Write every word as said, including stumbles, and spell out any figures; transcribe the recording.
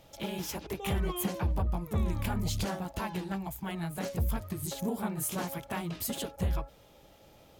Ich hatte keine Zeit, aber am Bummel kann ich klar. War tagelang auf meiner Seite, fragte sich, woran es lag. Fragt ein Psychotherapeut.